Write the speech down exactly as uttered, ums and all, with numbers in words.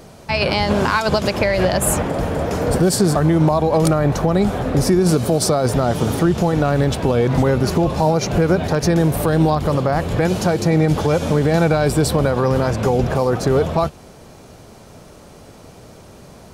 And I would love to carry this. So this is our new model oh nine twenty. You see this is a full-size knife with a three point nine inch blade. We have this cool polished pivot, titanium frame lock on the back, bent titanium clip, and we've anodized this one to have a really nice gold color to it.